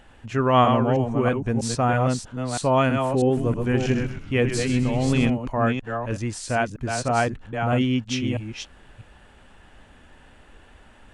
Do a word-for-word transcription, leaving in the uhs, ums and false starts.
Geronimo, who had been silent, saw in full the vision he had seen only in part as he sat beside Naichi.